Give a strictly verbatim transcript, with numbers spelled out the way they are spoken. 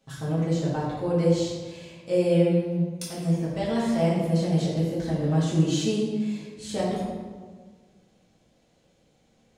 הכנות לשבת קודש. אני אספר לכם, לפני שאני אשתף אתכם במשהו אישי, שאני...